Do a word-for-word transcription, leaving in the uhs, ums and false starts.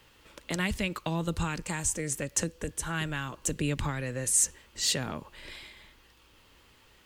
And I thank all the podcasters that took the time out to be a part of this show.